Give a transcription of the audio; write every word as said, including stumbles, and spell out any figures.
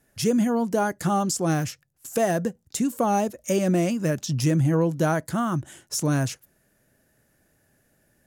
jimharold.com slash Feb twenty-five A M A. That's jimharold.com slash